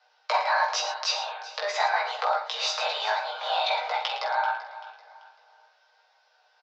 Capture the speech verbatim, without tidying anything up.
手のおちんちん無様に勃起してるように見えるんだけど、